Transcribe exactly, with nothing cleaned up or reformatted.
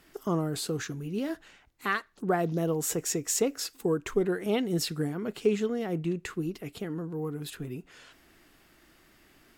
on our social media at radmetal six six six for Twitter and Instagram. Occasionally I do tweet. I can't remember what I was tweeting.